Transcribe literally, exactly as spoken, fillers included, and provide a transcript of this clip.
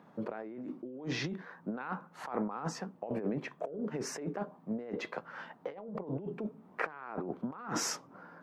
comprar ele hoje na farmácia, obviamente com receita médica. É um produto caro, mas